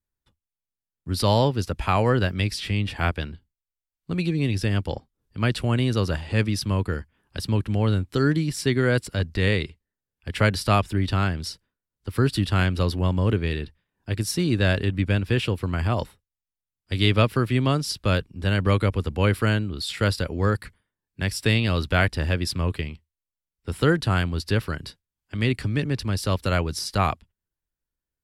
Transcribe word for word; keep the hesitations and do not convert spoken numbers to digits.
Resolve is the power that makes change happen. Let me give you an example. In my twenties, I was a heavy smoker. I smoked more than thirty cigarettes a day. I tried to stop three times. The first two times I was well motivated. I could see that it'd be beneficial for my health. I gave up for a few months, but then I broke up with a boyfriend, was stressed at work. Next thing, I was back to heavy smoking. The third time was different. I made a commitment to myself that I would stop.